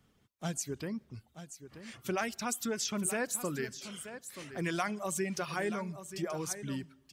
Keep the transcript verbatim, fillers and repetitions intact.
als wir denken. Vielleicht hast du es schon selbst erlebt. Eine lang ersehnte Heilung, die ausblieb.